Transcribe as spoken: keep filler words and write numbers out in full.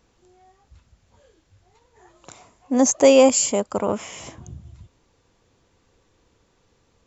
настоящая кровь